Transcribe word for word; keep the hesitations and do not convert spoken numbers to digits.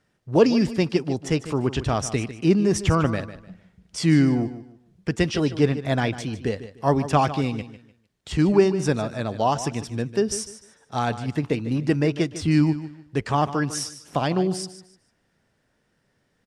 What do you think it will take for Wichita State in this tournament to potentially get an N I T bid? Are we talking two wins and a, and a loss against Memphis? Uh, do you think they need to make it to the conference finals?